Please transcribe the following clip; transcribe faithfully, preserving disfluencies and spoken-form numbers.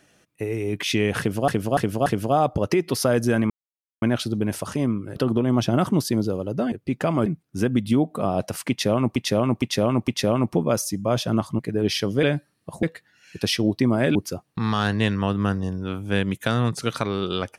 כשחברה, חברה, חברה, חברה פרטית עושה את זה, אני מניח שזה בנפחים יותר גדולים ממה שאנחנו עושים את זה, אבל עדיין, פי כמה, זה בדיוק התפקיד שלנו, פיץ שלנו, פיץ שלנו, פיץ שלנו פה, והסיבה שאנחנו כדי לשווה לחוק את השירותים האלה. מעניין, מאוד מעניין, ומכאן אני צריך